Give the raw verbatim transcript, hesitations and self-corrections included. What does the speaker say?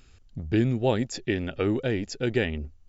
Bin white in oh eight again.